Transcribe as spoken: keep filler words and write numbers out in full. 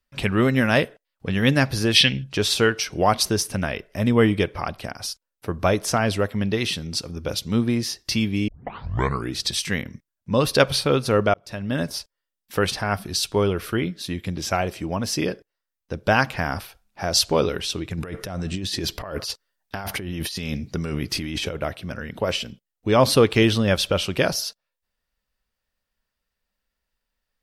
can ruin your night? When you're in that position, just search Watch This Tonight anywhere you get podcasts for bite-sized recommendations of the best movies, T V, movies to stream. Most episodes are about ten minutes. First half is spoiler-free, so you can decide if you want to see it. The back half has spoilers, so we can break down the juiciest parts after you've seen the movie, T V show, documentary in question. We also occasionally have special guests.